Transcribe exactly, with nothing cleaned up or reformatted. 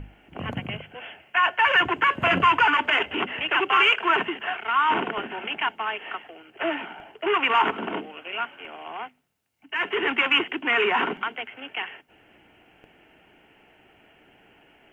Hätäkeskus. Tää, täällä joku tappaa toukaa nopeasti. Mikä joku tuli ikkunasti. Rauhoitu. Mikä paikkakunta? Uh, Ulvila. Ulvila, joo. Tähtisen tie viisikymmentäneljä. Anteeksi, mikä?